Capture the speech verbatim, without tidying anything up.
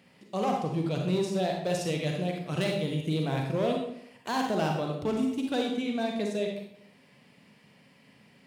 A laptopjukat nézve beszélgetnek a reggeli témákról, általában politikai témák ezek,